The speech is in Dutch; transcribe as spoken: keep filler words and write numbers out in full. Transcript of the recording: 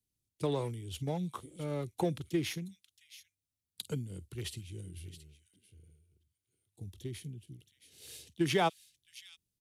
Thelonious Monk uh, Competition. Een uh, prestigieuze uh, competition natuurlijk. Dus ja,